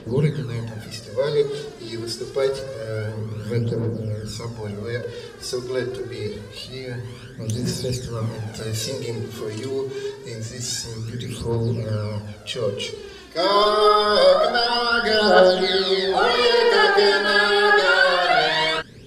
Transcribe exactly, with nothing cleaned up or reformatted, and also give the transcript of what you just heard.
в городе на этом фестивале и выступать uh, в этом uh, соборе. We are so glad to be here on this festival and uh, singing for you in this uh, beautiful uh, church.